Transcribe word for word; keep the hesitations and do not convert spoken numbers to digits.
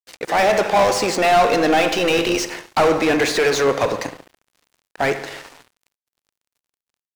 If I had the policies now in the nineteen eighties, I would be understood as a Republican, right?